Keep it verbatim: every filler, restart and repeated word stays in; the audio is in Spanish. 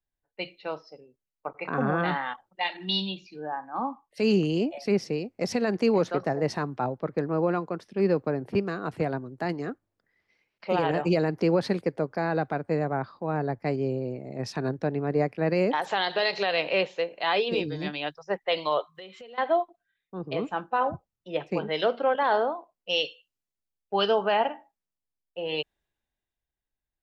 techos, el, porque es como ah. una, una mini ciudad, ¿no? Sí, eh, sí, sí. Es el antiguo entonces, Hospital de San Pau, porque el nuevo lo han construido por encima, hacia la montaña. Claro. Y, el, y el antiguo es el que toca la parte de abajo a la calle San Antonio y María Claret. A San Antonio y Claret, ese. Ahí sí. vive mi amigo. Entonces tengo de ese lado uh-huh. el San Pau y después sí. del otro lado eh, puedo ver... Eh,